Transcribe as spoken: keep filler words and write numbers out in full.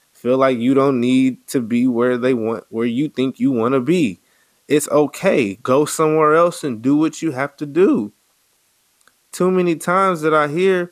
feel like you don't need to be where they want, where you think you want to be. It's okay. Go somewhere else and do what you have to do. Too many times that I hear